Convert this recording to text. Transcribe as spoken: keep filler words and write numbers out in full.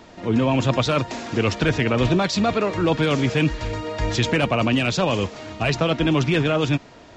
Hoy no vamos a pasar de los trece grados de máxima, pero lo peor, dicen, se espera para mañana sábado. A esta hora tenemos diez grados en...